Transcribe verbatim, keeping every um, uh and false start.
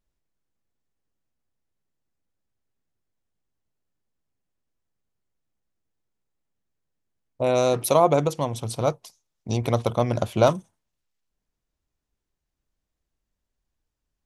أه بصراحة بحب أسمع مسلسلات، يمكن أكتر كمان من أفلام.